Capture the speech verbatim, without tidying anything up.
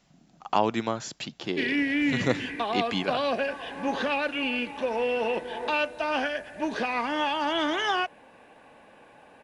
Audimas Piquet. A P啦。